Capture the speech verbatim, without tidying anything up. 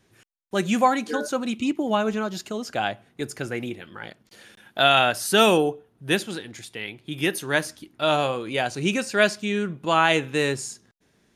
Like, you've already killed so many people. Why would you not just kill this guy? It's because they need him, right? Uh, so this was interesting. He gets rescued. Oh, yeah. So he gets rescued by this